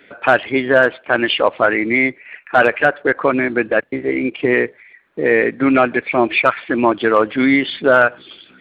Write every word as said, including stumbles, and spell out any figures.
پرهیز از تنش آفرینی حرکت بکنه، به دلیل اینکه دونالد ترامپ شخص ماجراجویی است و